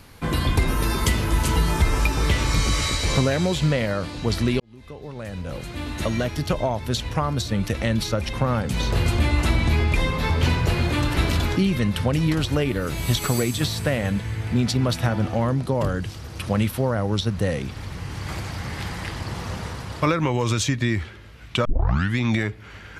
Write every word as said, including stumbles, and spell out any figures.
Palermo's mayor was Leo Luca Orlando, elected to office promising to end such crimes. Even twenty years later, his courageous stand means he must have an armed guard twenty-four hours a day. Palermo was a city just living